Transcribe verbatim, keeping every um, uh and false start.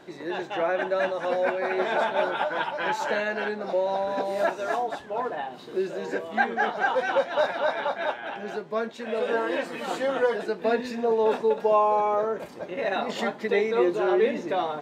They're just driving down the hallways, just, they're standing in the mall. Yeah, they're all smart asses. There's, there's a few. There's a bunch in the. There's a bunch in the local bar. Yeah, you shoot Canadians are easy.